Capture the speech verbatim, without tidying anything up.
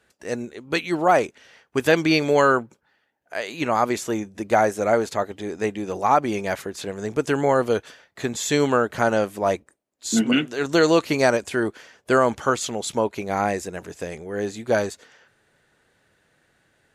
And but you're right. With them being more, you know, obviously the guys that I was talking to, they do the lobbying efforts and everything, but they're more of a consumer kind of like, mm-hmm. they're, they're looking at it through their own personal smoking eyes and everything. Whereas you guys,